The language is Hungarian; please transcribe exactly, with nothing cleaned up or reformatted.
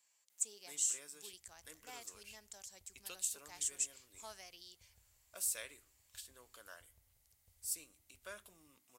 céges bulikat. Lehet, hogy nem tarthatjuk meg a szokásos haveri... A sério? Cristina Canário. Sim, e para